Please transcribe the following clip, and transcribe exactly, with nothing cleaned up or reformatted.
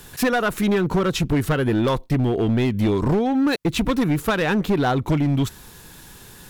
Se la raffini ancora ci puoi fare dell'ottimo o medio rum e ci potevi fare anche l'alcol industriale.